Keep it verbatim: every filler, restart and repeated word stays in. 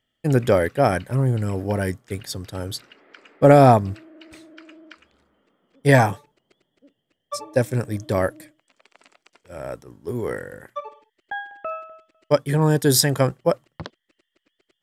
in the dark. God, I don't even know what I think sometimes. But, um, yeah. It's definitely dark. Uh, the lure. What? You can only enter the same con- What?